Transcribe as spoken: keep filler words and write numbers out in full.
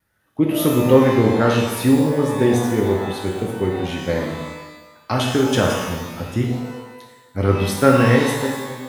които са готови да окажат силно въздействие върху света, в който живеем. Аз ще участвам, а ти? Радостта не е естествена.